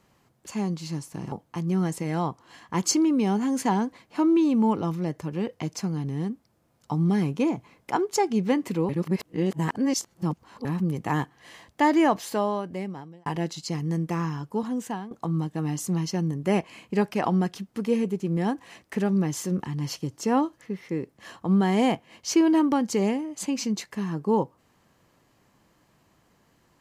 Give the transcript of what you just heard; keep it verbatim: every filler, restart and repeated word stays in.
사연 주셨어요. 안녕하세요. 아침이면 항상 현미 이모 러브레터를 애청하는 엄마에게 깜짝 이벤트로 외로움을 나누시려고 합니다. 딸이 없어 내 마음을 알아주지 않는다고 항상 엄마가 말씀하셨는데 이렇게 엄마 기쁘게 해드리면 그런 말씀 안 하시겠죠? 흐흐. 엄마의 쉬운 한 번째 생신 축하하고